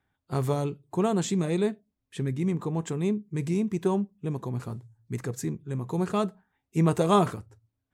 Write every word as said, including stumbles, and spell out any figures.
אבל כל האנשים האלה שמגיעים ממקומות שונים, מגיעים פתאום למקום אחד. מתקבצים למקום אחד עם מטרה אחת.